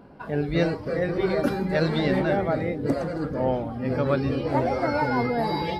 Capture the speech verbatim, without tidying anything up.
L V L L V L V N oh ये कबली